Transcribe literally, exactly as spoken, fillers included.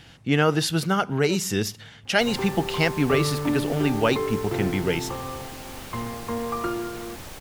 You know, this was not racist. Chinese people can't be racist because only white people can be racist.